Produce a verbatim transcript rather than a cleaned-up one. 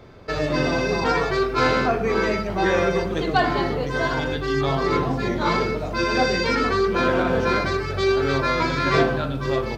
C'est pas le même que ça. Le dimanche. Alors, euh, notre